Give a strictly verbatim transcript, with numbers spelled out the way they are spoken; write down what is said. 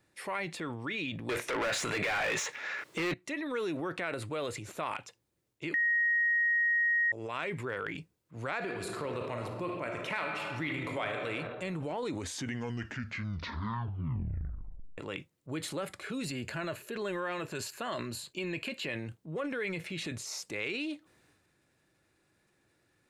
tried to read with the rest of the guys. It didn't really work out as well as he thought. It was a library. Rabbit was curled up on his book by the couch, reading quietly, and Wally was sitting on the kitchen table, which left Koozie kind of fiddling around with his thumbs in the kitchen, wondering if he should stay